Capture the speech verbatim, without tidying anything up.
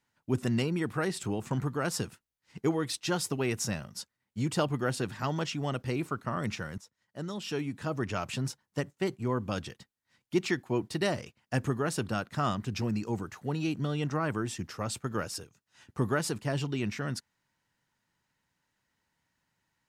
with the Name Your Price tool from Progressive. It works just the way it sounds. You tell Progressive how much you want to pay for car insurance, and they'll show you coverage options that fit your budget. Get your quote today at Progressive dot com to join the over twenty-eight million drivers who trust Progressive. Progressive Casualty Insurance